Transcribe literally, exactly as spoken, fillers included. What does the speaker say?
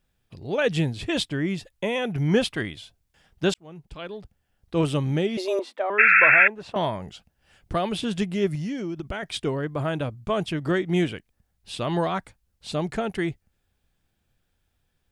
Legends, Histories, and Mysteries. This one, titled Those Amazing Stories Behind the Songs, promises to give you the backstory behind a bunch of great music. Some rock, some country,